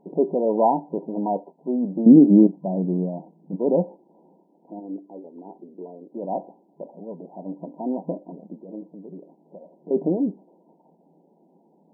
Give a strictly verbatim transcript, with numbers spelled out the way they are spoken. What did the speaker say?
particular rock, this is a Mark three B used by the, uh, the Buddhists, and I will not be blowing it up, but I will be having some fun with it, and we'll be getting some video. So stay tuned.